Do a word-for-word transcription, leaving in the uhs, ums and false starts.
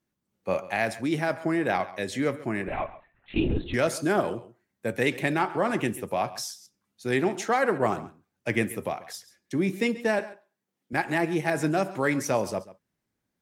But as we have pointed out, as you have pointed out, teams just know that they cannot run against the Bucs, so they don't try to run against the Bucs. Do we think that Matt Nagy has enough brain cells up